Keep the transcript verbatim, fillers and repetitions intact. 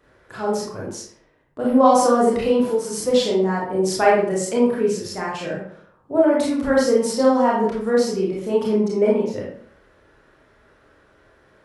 consequence, but who also has a painful suspicion that, in spite of this increase of stature, one or two persons still have the perversity to think him diminutive.